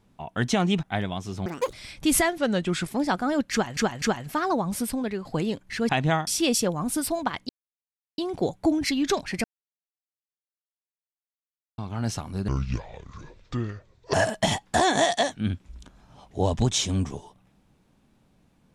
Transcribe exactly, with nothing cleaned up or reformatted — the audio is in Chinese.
而降低挨着王思聪。第三份呢，就是冯小刚又转转转发了王思聪的这个回应，说拍片谢谢王思聪把因果公之于众，是这。我刚才嗓子有点哑着，对，嗯，我不清楚